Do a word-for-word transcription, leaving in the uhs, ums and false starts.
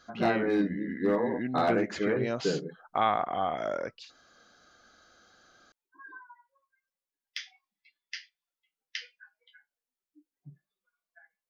une nouvelle expérience à, à, qui...